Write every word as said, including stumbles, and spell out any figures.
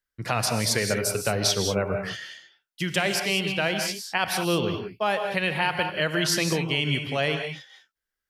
and constantly say that it's the dice or whatever. Do dice games dice? Absolutely. But can it happen every single game you play?